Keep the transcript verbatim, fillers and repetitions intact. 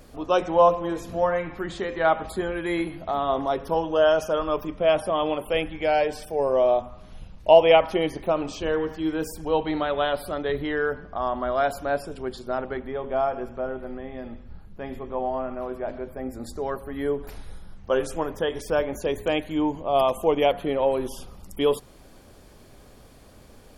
We'd like to welcome you this morning. Appreciate the opportunity. Um, I told Les, I don't know if he passed on, I want to thank you guys for uh, all the opportunities to come and share with you. This will be my last Sunday here, um, my last message, which is not a big deal. God is better than me, and things will go on. I know He's got good things in store for you. But I just want to take a second and say thank you uh, for the opportunity to always feel